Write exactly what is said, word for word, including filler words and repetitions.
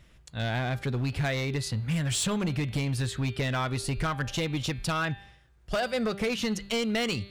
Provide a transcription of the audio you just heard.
uh, after the week hiatus. And man, there's so many good games this weekend. Obviously, conference championship time, playoff implications, and many.